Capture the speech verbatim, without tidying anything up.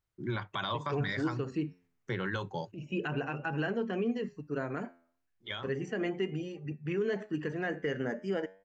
Las Es paradojas me confuso, dejan, sí. pero loco. Y sí, habla- hab- hablando también de Futurama, ¿Ya? precisamente vi, vi, vi una explicación alternativa